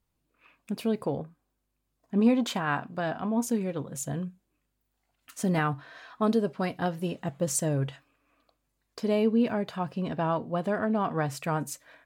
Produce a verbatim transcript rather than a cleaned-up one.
That's really cool. I'm here to chat, but I'm also here to listen. So now, on to the point of the episode. Today we are talking about whether or not restaurants